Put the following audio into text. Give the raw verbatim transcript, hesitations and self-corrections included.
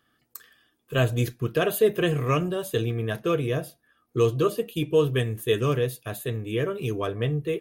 Tras disputarse tres rondas eliminatorias, los dos equipos vencedores ascendieron igualmente